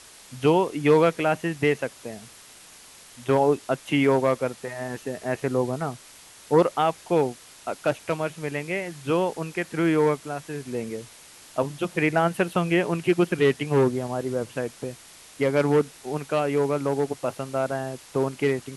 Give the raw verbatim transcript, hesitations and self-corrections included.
जो योगा क्लासेस दे सकते हैं, जो अच्छी योगा करते हैं, ऐसे ऐसे लोग हैं ना। और आपको कस्टमर्स मिलेंगे जो उनके थ्रू योगा क्लासेस लेंगे। अब जो फ्रीलांसर्स होंगे उनकी कुछ रेटिंग होगी हमारी वेबसाइट पे, कि अगर वो उनका योगा लोगों को पसंद आ रहा है तो उनकी रेटिंग